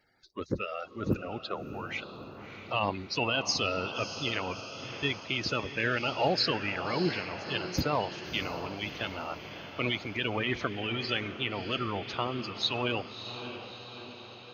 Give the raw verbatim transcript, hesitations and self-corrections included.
with uh, with the no-till portion. Um, so that's a, a you know a big piece of it there, and also the erosion in itself. You know, when we can uh, when we can get away from losing you know literal tons of soil